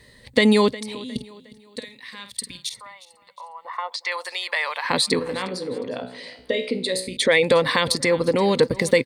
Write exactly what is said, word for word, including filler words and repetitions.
then your team don't have to be trained on how to deal with an eBay order, how to deal with an Amazon order. They can just be trained on how to deal with an order because they